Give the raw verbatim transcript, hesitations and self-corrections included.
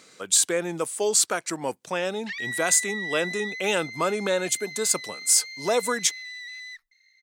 spanning the full spectrum of planning, investing, lending, and money management disciplines. Leverage